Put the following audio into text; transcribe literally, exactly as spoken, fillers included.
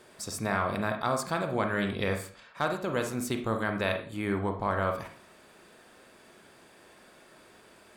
just now. And I, I was kind of wondering if, how did the residency program that you were part of